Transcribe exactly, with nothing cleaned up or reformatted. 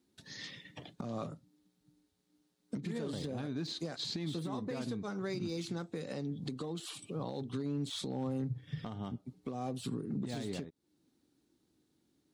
Uh, because really? uh, I, this yeah, seems so it's all based gotten... upon radiation up, and the ghosts are all green, slime, uh-huh. blobs. Yeah, yeah.